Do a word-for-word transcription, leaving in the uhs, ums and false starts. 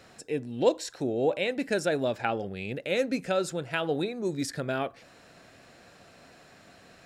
It looks cool, and because I love Halloween, and because when Halloween movies come out,